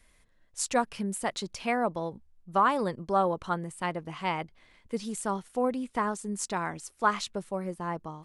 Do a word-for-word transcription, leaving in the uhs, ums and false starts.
struck him such a terrible, violent blow upon the side of the head that he saw forty thousand stars flash before his eyeball.